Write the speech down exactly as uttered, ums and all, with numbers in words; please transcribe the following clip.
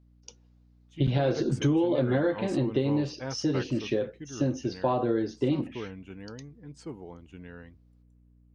He has dual American and Danish citizenship since his father is Danish. Software engineering and civil engineering.